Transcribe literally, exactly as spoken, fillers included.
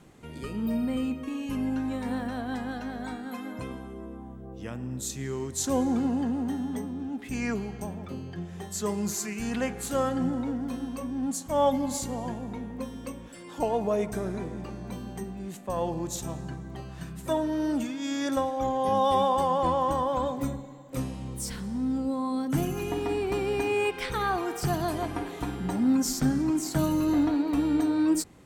仍未變樣。人潮中漂泊，縱使歷盡滄桑，可畏懼浮沉風與浪。曾和你靠着夢想中。